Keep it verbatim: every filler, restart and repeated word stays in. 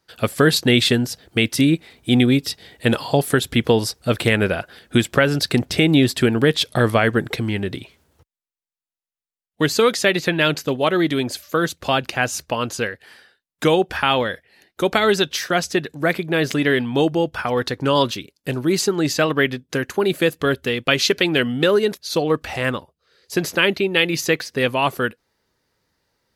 of First Nations, Métis, Inuit, and all First Peoples of Canada, whose presence continues to enrich our vibrant community. We're so excited to announce the What Are We Doing's first podcast sponsor, GoPower. GoPower is a trusted, recognized leader in mobile power technology and recently celebrated their twenty-fifth birthday by shipping their millionth solar panel. Since nineteen ninety-six, they have offered